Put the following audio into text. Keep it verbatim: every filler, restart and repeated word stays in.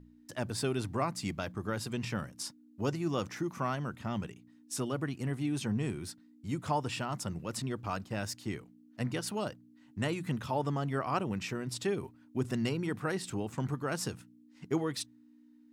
This episode is brought to you by Progressive Insurance. Whether you love true crime or comedy, celebrity interviews or news, you call the shots on what's in your podcast queue. And guess what? Now you can call them on your auto insurance too with the Name Your Price tool from Progressive. It works.